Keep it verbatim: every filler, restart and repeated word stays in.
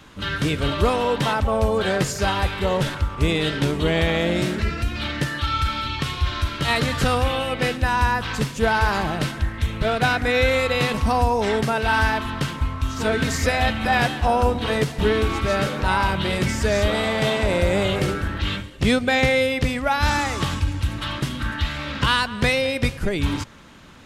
Even rode my motorcycle in the rain. And you told me not to drive, but I made it home alive. So you said that only proves that I'm insane. You may be right, I may be crazy,